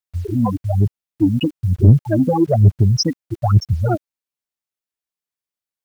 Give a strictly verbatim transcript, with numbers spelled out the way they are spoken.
問題，點擊圖片睇多樣顯色嘅價錢啦。